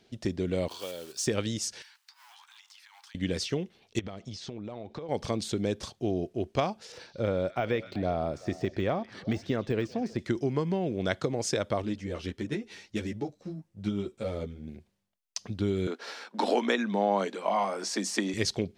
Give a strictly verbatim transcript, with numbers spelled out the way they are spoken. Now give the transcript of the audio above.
et de leurs euh, services pour les différentes régulations, eh ben, ils sont là encore en train de se mettre au, au pas euh, avec la C C P A. Mais ce qui est intéressant, c'est qu'au moment où on a commencé à parler du R G P D, il y avait beaucoup de... Euh, de grommellement et de ah, c'est, c'est, est-ce qu'on